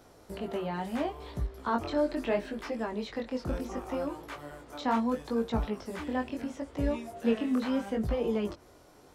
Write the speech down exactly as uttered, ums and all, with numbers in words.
के तैयार है। आप चाहो तो ड्राई फ्रूट से गार्निश करके इसको पी सकते हो, चाहो तो चॉकलेट से रिफिल आके पी सकते हो, लेकिन मुझे ये सिंपल इलायची